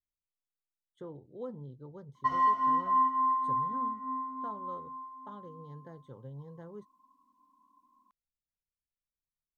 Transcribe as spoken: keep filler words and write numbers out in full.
就问你一个问题，就说台湾怎么样？到了八零年代、九零年代，为